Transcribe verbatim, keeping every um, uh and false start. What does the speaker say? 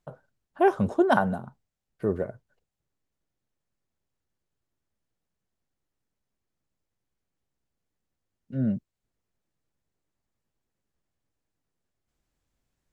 还是很困难的，是不是？嗯